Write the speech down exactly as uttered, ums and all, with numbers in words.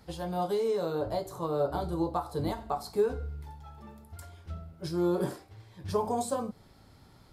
J'aimerais euh, être euh, un de vos partenaires parce que je j'en consomme.